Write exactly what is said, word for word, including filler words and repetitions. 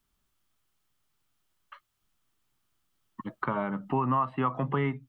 É, cara. Pô, nossa, eu acompanhei.